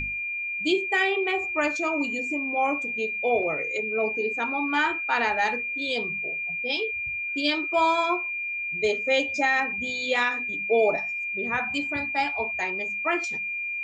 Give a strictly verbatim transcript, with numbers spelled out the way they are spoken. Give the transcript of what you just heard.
This time expression we using more to give over. Lo utilizamos más para dar tiempo, ¿ok? Tiempo de fecha, días y horas. We have different types of time expression.